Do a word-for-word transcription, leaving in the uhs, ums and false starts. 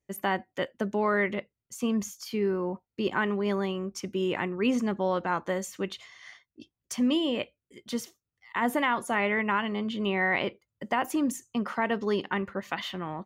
is that the, the board seems to be unwilling to be unreasonable about this, which to me, just as an outsider, not an engineer, it that seems incredibly unprofessional